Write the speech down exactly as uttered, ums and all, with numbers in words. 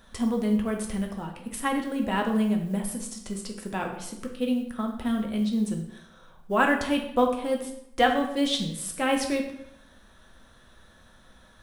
tumbled in towards ten o'clock, excitedly babbling a mess of statistics about reciprocating compound engines and watertight bulkheads, devilfish and skyscraper.